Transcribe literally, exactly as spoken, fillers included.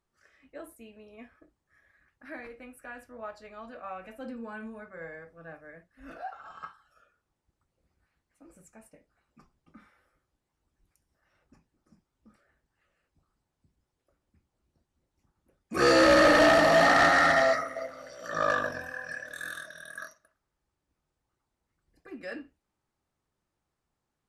You'll see me. Alright, thanks guys for watching. I'll do, oh, I guess I'll do one more burp, whatever. Sounds disgusting. It's pretty good.